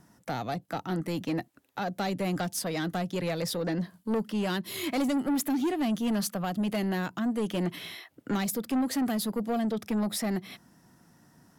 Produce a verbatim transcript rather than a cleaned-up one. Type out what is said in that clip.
vaikka antiikin taiteen katsojaan tai kirjallisuuden lukijaan. Eli minusta on hirveän kiinnostavaa, että miten nämä antiikin naistutkimuksen tai sukupuolen tutkimuksen